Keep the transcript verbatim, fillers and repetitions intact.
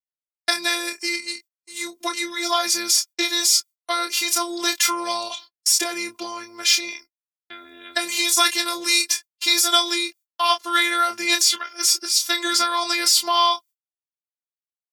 And then you, you, what you realize is, it is, uh, he's a literal steady blowing machine. And he's like an elite, he's an elite operator of the instrument. His, his fingers are only a small